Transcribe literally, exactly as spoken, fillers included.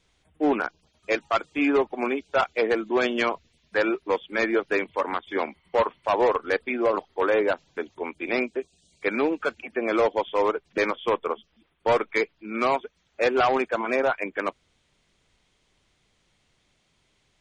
Una, el Partido Comunista es el dueño de los medios de información. Por favor, le pido a los colegas del continente que nunca quiten el ojo sobre de nosotros, porque no es la única manera en que nos